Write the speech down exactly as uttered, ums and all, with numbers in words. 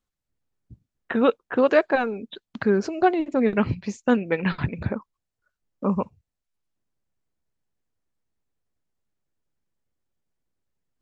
그거, 그것도 약간 그 순간이동이랑 비슷한 맥락 아닌가요? 어,